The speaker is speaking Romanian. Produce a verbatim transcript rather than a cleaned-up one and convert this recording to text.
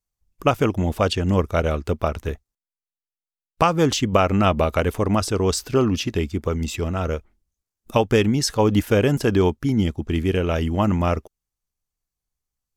la fel cum o face în oricare altă parte. Pavel și Barnaba, care formaseră o strălucită echipă misionară, au permis ca o diferență de opinie cu privire la Ioan Marcu